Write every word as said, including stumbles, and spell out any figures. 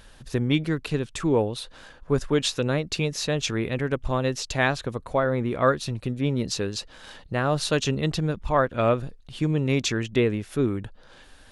The meager kit of tools with which the nineteenth century entered upon its task of acquiring the arts and conveniences, now such an intimate part of human nature's daily food.